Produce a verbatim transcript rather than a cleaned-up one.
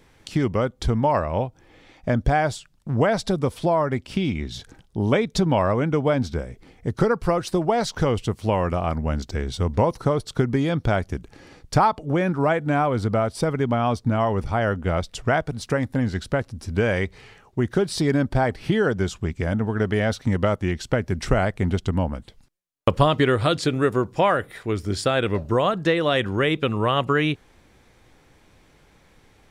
Cuba tomorrow and pass west of the Florida Keys late tomorrow into Wednesday. It could approach the west coast of Florida on Wednesday, so both coasts could be impacted. Top wind right now is about seventy miles an hour with higher gusts. Rapid strengthening is expected today. We could see an impact here this weekend, and we're going to be asking about the expected track in just a moment. A popular Hudson River park was the site of a broad daylight rape and robbery.